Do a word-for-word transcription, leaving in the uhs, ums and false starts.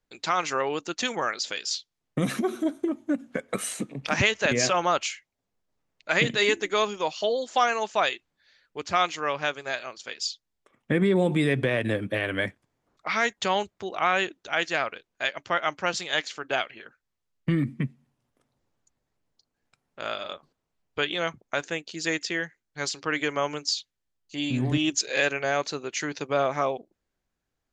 and Tanjiro with the tumor on his face. I hate that yeah. so much. I hate that you have to go through the whole final fight with Tanjiro having that on his face. Maybe it won't be that bad in anime. I don't. I I doubt it. I, I'm, I'm pressing X for doubt here. uh, but you know, I think he's A tier. Has some pretty good moments. He mm-hmm. leads Ed and Al to the truth about how